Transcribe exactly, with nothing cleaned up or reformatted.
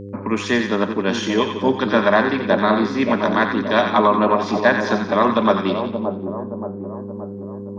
El procés de depuració fou catedràtic d'anàlisi matemàtica a la Universitat Central de Madrid.